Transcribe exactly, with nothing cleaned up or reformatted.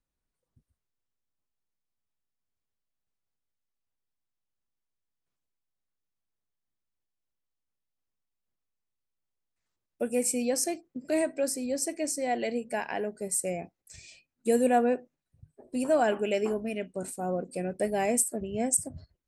Porque si yo soy, por ejemplo, si yo sé que soy alérgica a lo que sea, yo de una vez pido algo y le digo, miren, por favor, que no tenga esto ni esto,